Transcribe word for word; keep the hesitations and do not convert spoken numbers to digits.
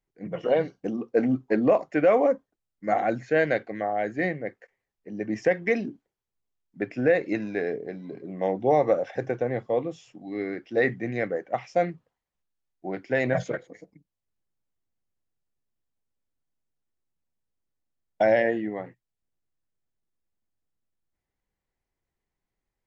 انت فاهم ال- ال- اللقط دوت مع لسانك مع ذهنك اللي بيسجل، بتلاقي ال- ال- الموضوع بقى في حتة تانية خالص، وتلاقي الدنيا بقت أحسن، وتلاقي نفسك. أيوه.